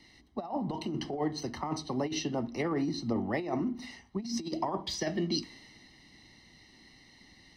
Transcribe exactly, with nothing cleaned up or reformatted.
Well, looking towards the constellation of Aries, the Ram, we see A R P seventy.